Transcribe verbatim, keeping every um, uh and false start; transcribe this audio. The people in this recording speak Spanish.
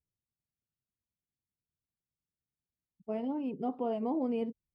Bueno, y nos podemos unir